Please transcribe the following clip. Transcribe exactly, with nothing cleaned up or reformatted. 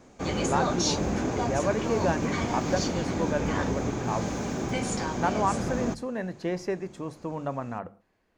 నాకు ఎవరికీ కానీ అర్థం చేసుకోగలిగినటువంటి కావు. నన్ను అనుసరించు, నేను చేసేది చూస్తూ ఉండమన్నాడు.